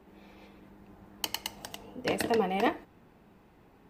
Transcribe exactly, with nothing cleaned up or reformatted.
de esta manera.